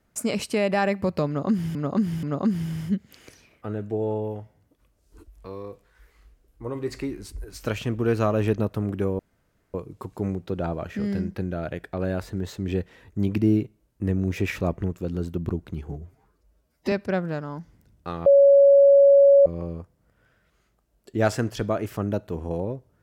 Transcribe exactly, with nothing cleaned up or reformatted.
Vlastně ještě dárek potom, no. no, no. A nebo uh, ono vždycky strašně bude záležet na tom, kdo, komu to dáváš, mm. jo, ten, ten dárek, ale já si myslím, že nikdy nemůžeš šlápnout vedle s dobrou knihou. To je pravda, no. A uh, já jsem třeba i fanda toho,